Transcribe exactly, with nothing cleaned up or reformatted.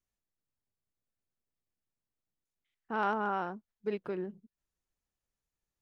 हाँ हाँ बिल्कुल।